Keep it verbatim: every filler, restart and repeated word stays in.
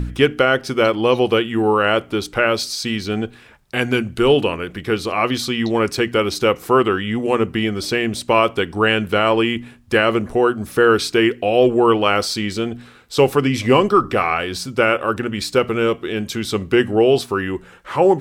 get back to that level that you were at this past season and then build on it, because obviously you want to take that a step further. You want to be in the same spot that Grand Valley, Davenport, and Ferris State all were last season. So for these younger guys that are going to be stepping up into some big roles for you, how